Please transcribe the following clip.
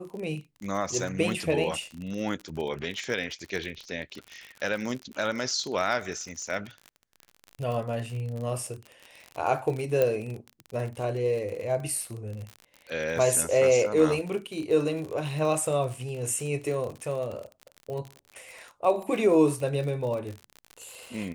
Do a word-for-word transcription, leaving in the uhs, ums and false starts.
comi. Nossa, é, é muito diferente. boa, muito boa, bem diferente do que a gente tem aqui. Ela é muito, ela é mais suave, assim, sabe? Não, imagino, nossa, a comida em- na Itália é, é absurda, né? É Mas é, eu sensacional. lembro que, eu lembro, a relação a vinho, assim, eu tenho, tenho uma- uma- algo curioso na minha memória. Hum,